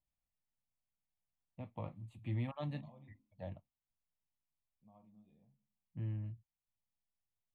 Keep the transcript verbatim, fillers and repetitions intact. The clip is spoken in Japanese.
やっぱ微妙なんじゃない周り、みたいな。周りので。うん。